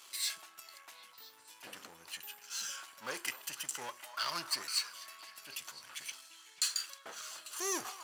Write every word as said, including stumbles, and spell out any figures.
thirty-four inches. Make it thirty-four ounces. thirty-four inches. Whew.